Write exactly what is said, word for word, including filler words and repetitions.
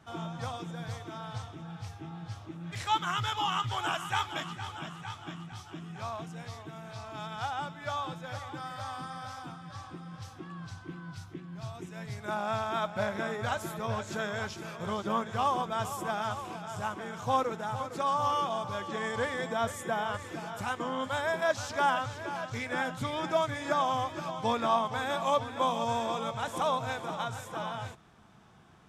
یا زینب میخوام همه با هم منظم بگیم یا زینب یا زینب یا زینب به غیر از تو چشم رو دنیا بستم زمین خوردم تا بگیری دستم تموم عشقم اینه تو دنیا غلام ام المصائب هستم